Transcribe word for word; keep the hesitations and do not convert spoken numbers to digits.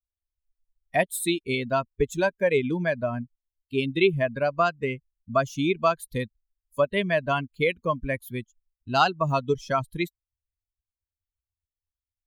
H ਸੀ ਏ ਦਾ ਪਿਛਲਾ ਘਰੇਲੂ ਮੈਦਾਨ ਕੇਂਦਰੀ ਹੈਦਰਾਬਾਦ ਦੇ ਬਸ਼ੀਰਬਾਗ ਸਥਿਤ ਫਤਿਹ ਮੈਦਾਨ ਖੇਡ ਕੰਪਲੈਕਸ ਵਿੱਚ ਲਾਲ ਬਹਾਦੁਰ ਸ਼ਾਸਤਰੀ